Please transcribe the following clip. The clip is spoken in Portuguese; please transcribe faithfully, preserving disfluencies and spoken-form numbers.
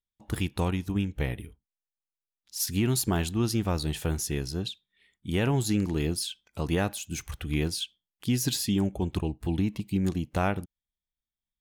território do Império. Seguiram-se mais duas invasões francesas e eram os ingleses, aliados dos portugueses, que exerciam o controle político e militar